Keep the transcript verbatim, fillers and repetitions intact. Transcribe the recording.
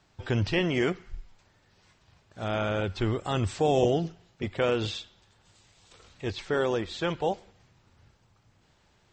continue uh, to unfold because it's fairly simple.